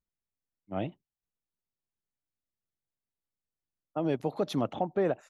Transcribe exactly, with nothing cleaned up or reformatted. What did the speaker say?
Oui. Ah, mais pourquoi tu m'as trompé là?